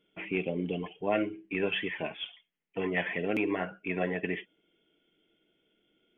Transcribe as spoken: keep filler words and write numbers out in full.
Nacieron don Juan y dos hijas, doña Jerónima y doña Cristina.